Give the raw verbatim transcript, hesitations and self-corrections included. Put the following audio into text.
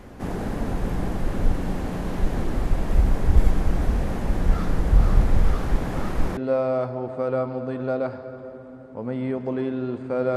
الله فلا مضل له ومن يضلل فلا